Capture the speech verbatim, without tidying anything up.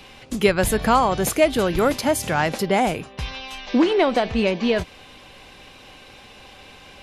Give us a call to schedule your test drive today. We know that the idea of